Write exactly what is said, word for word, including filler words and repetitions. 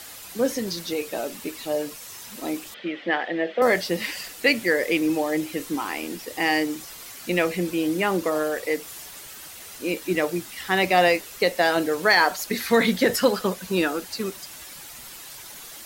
listen to Jacob because, like, he's not an authoritative figure anymore in his mind. And, you know, him being younger, it's, you, you know, we kind of got to get that under wraps before he gets a little, you know, too